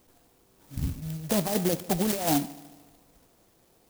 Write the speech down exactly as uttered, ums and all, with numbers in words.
Давай, блядь, погуляем.